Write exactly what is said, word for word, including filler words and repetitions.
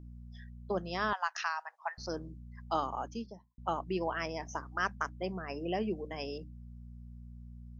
ตัวเนี้ยราคามันคอนเซิร์นเอ่อที่จะเอ่อ บี โอ ไอ อ่ะสามารถตัดได้ไหมแล้วอยู่ใน